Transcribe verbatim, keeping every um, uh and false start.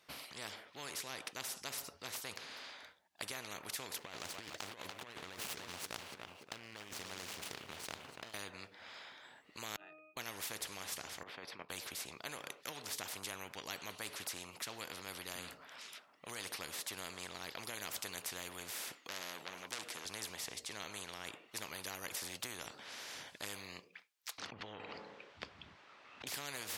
Yeah, well, it's like, that's that's that's the thing. Again, like we talked about last week, I've got a great relationship with my staff, amazing relationship with my staff. Um, my, when I refer to my staff, I refer to my bakery team, and all the staff in general, but like my bakery team, because I work with them every day, are really close, do you know what I mean? Like, I'm going out for dinner today with uh, one of my bakers and his missus, do you know what I mean? Like, there's not many directors who do that. Um, but you kind of,